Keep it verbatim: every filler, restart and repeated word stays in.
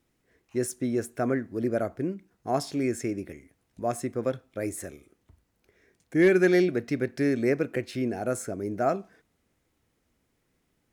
SBS Tamil ஒலிபரப்பின் ஆஸ்திரேலிய செய்திகள். வாசிப்பவர் ரைசல். தேர்தலில் வெற்றி பெற்று லேபர் கட்சியின் அரசு அமைந்தால்